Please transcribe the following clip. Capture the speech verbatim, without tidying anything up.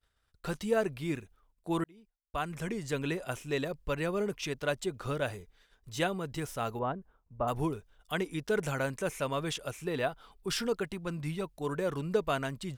खथियार गिर कोरडी, पानझडी जंगले असलेल्या पर्यावरण क्षेत्राचे घर आहे, ज्यामध्ये सागवान, बाभूळ आणि इतर झाडांचा समावेश असलेल्या उष्णकटिबंधीय कोरड्या रुंद पानांची